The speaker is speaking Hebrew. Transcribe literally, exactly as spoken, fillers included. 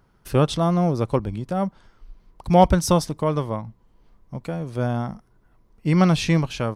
פיות שלנו, וזה הכל בגיטהאב, כמו אופן סורס לכל דבר, אוקיי? ואם אנשים עכשיו